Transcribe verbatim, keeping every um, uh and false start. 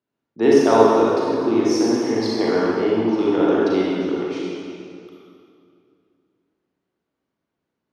This output typically is semi-transparent and may include other tape information.